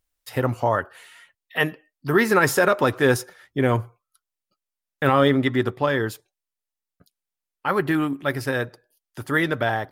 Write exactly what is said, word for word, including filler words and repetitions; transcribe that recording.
hit them hard. And the reason I set up like this, you know, and I'll even give you the players, I would do, like I said, the three in the back,